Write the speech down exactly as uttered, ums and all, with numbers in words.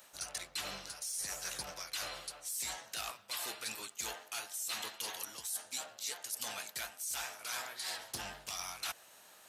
La tribuna se derrumbará. Si de abajo vengo yo alzando todos los billetes, no me alcanzará.